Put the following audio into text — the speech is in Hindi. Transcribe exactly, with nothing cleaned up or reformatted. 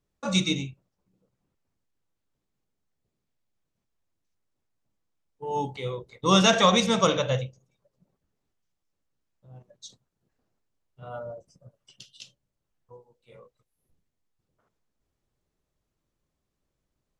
जीती थी? ओके ओके, दो हज़ार चौबीस में कोलकाता जीती थी। अच्छा अच्छा, ओके ओके।